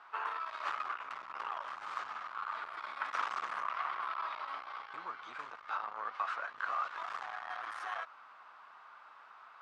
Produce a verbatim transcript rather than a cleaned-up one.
You were given the power of a god.